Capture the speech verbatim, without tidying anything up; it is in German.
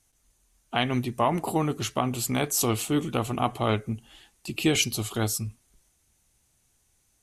Ein um die Baumkrone gespanntes Netz soll Vögel davon abhalten, die Kirschen zu fressen.